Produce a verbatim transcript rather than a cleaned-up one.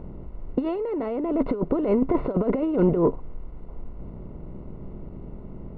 ఏన నయనల చూపులెంత సొబగై ఉండు.